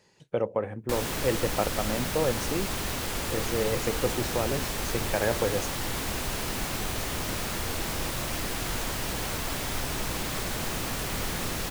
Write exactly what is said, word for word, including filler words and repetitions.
Pero, por ejemplo, el departamento en sí, es de efectos visuales, se encarga pues de eso.